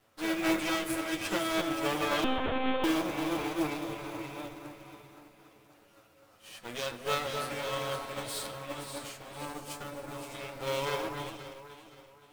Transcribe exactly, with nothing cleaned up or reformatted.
شاید